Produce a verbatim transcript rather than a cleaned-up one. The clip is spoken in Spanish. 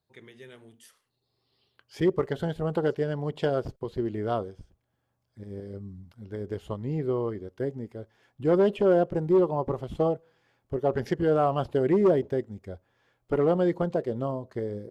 que me llena mucho. Sí, porque es un instrumento que tiene muchas posibilidades eh, de, de sonido y de técnica. Yo, de hecho, he aprendido como profesor, porque al principio yo daba más teoría y técnica, pero luego me di cuenta que no, que